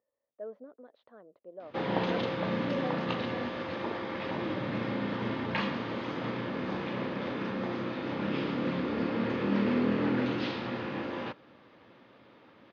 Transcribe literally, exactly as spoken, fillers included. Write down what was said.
There was not much time to be lost.